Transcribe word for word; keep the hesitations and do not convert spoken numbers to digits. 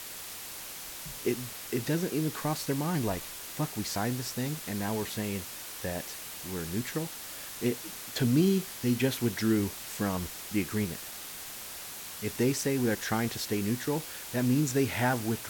it it doesn't even cross their mind like, fuck, we signed this thing and now we're saying that we're neutral. It, to me, they just withdrew from the agreement. If they say they're trying to stay neutral, that means they have with,